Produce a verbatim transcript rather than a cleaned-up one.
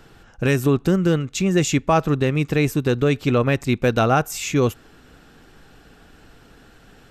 rezultând în cincizeci și patru de mii trei sute doi kilometri pedalați și o